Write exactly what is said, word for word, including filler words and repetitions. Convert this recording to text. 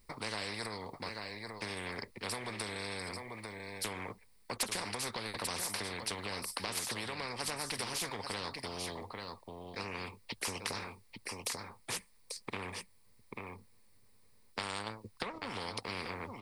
내가 알기로 막 내가 알기로 그 여성분들은 여성분들은 좀 어차피 안 벗을 거니까 마스크 좀 그냥 마스크 위로만 화장하기도 하시고 막 그래갖고 그래갖고 응 그니까 그니까 응 응 아 그럼 뭐 응 응